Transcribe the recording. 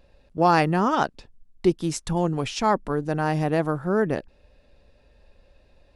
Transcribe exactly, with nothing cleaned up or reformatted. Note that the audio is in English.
"Why not?" Dickie's tone was sharper than I had ever heard it.